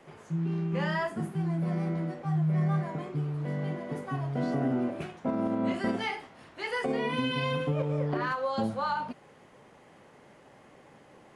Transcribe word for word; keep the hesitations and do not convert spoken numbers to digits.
Cause the feeling that into the butterfly on my knees, the feeling that started to shine. This is it, this is it. I was walking.